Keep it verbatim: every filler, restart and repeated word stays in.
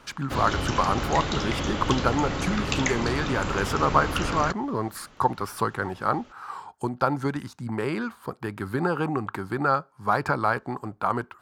Spielfrage zu beantworten, richtig. Und dann natürlich in der Mail die Adresse dabei zu schreiben, sonst kommt das Zeug ja nicht an. Und dann würde ich die Mail von der Gewinnerinnen und Gewinner weiterleiten und damit